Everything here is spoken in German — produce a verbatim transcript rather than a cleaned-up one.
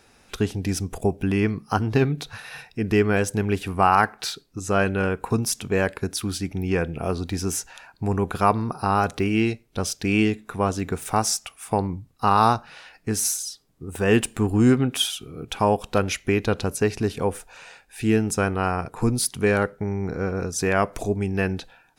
diesem Problem annimmt, indem er es nämlich wagt, seine Kunstwerke zu signieren. Also dieses Monogramm A D, das D quasi gefasst vom A, ist weltberühmt, taucht dann später tatsächlich auf vielen seiner Kunstwerken äh, sehr prominent